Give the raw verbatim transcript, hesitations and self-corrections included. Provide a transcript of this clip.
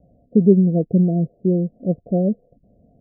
He didn't recognize you, of course.